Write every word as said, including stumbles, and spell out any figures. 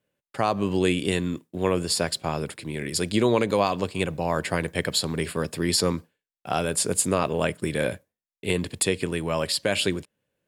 probably in one of the sex positive communities. Like, you don't want to go out looking at a bar trying to pick up somebody for a threesome. Uh, that's that's not likely to end particularly well, especially with